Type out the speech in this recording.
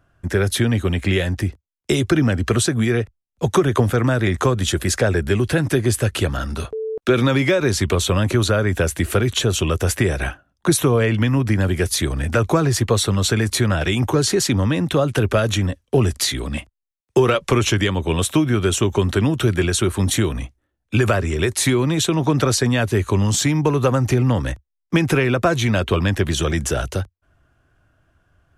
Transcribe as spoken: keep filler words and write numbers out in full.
interazioni con i clienti e prima di proseguire occorre confermare il codice fiscale dell'utente che sta chiamando. Per navigare si possono anche usare i tasti freccia sulla tastiera. Questo è il menu di navigazione, dal quale si possono selezionare in qualsiasi momento altre pagine o lezioni. Ora procediamo con lo studio del suo contenuto e delle sue funzioni. Le varie lezioni sono contrassegnate con un simbolo davanti al nome, mentre la pagina attualmente visualizzata